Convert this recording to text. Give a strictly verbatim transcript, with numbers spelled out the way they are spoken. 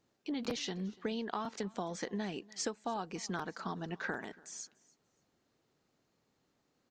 In addition, rain often falls at night, so fog is not a common occurrence.